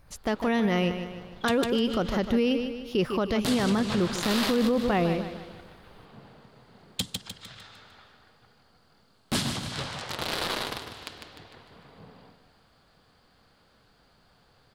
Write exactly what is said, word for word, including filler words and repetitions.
চেষ্টা কৰা নাই আৰু এই কথাটোৱে শেষত আহি আমাক লোকচান কৰিব পাৰে।